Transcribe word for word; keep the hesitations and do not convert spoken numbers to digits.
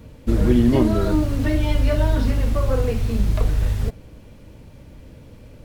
Non venire in violon, je ne peux voir les filles.